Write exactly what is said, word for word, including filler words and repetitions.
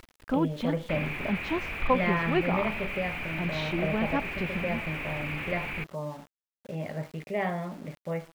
Go gently and just poke his wig off. And she went up to him. Con plástico eh, reciclado, después